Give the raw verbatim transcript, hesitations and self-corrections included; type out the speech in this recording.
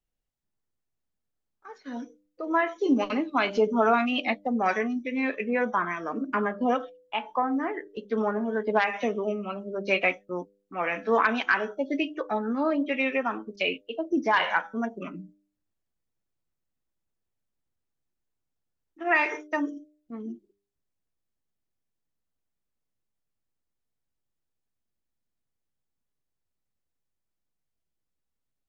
আচ্ছা, তোমার কি মনে হয় যে ধরো আমি একটা মডার্ন ইন্টেরিয়র বানালাম, আমার ধরো এক কর্নার একটু মনে হলো যে, বা একটা রুম মনে হলো যে এটা একটু মডার্ন, তো আমি আরেকটা যদি একটু অন্য ইন্টেরিয়রে বানাতে চাই, এটা কি যায়? আর তোমার কি মনে হয়? ধরো একটা হুম